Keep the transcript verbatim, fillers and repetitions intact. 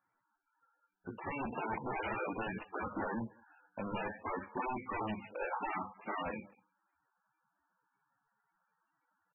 The team finished well against Dublin and led by three points at half time.